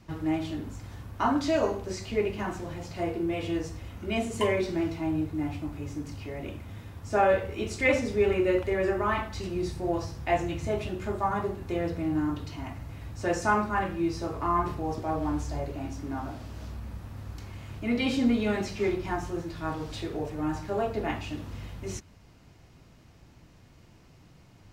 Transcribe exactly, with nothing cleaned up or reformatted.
Nations, until the Security Council has taken measures necessary to maintain international peace and security. So it stresses really that there is a right to use force as an exception, provided that there has been an armed attack. So some kind of use of armed force by one state against another. In addition, the U N Security Council is entitled to authorise collective action. This